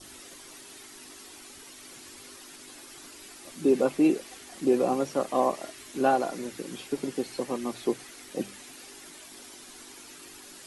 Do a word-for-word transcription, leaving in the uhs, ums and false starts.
بيبقى فيه بيبقى مثلا اه لا لا مش مش فكرة السفر نفسه.